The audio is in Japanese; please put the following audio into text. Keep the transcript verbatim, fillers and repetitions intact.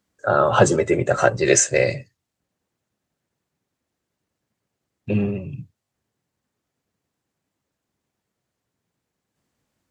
あの、始めてみた感じですね。うん。